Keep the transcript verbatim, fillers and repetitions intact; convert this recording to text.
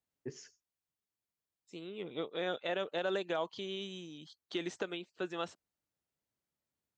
Isso. Sim, eu, eu- era, era legal que, que eles também faziam